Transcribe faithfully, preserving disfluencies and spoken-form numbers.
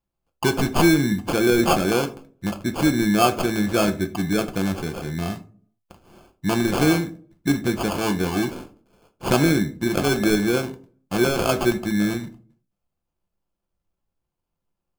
תוצצים שלוש שלוש, נספצים לאקציה נג'אי בסדרה קטנה של חיימה, ממליכים פלפל שחור גריס, שמים פלפל גרגר, ערך עד של טילים,